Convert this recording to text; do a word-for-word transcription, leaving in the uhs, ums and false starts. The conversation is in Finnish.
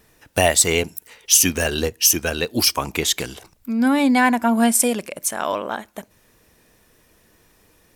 pääsee syvälle, syvälle usvan keskelle. No ei ne ainakaan kauhean selkeät saa olla, että